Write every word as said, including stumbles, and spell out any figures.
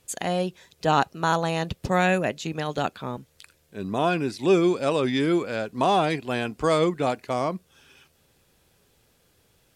a dot my land pro at gmail dot com. And mine is Lou, L O U, at my land pro dot com.